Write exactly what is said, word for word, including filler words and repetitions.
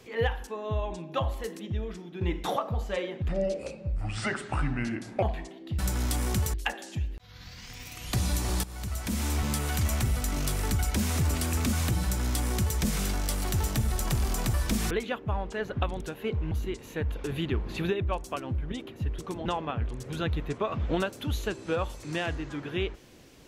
la forme. Dans cette vidéo, je vais vous donner trois conseils pour vous exprimer en public. A tout de suite. Légère parenthèse avant de taffer, lancer cette vidéo. Si vous avez peur de parler en public, c'est tout comme normal, donc ne vous inquiétez pas. On a tous cette peur, mais à des degrés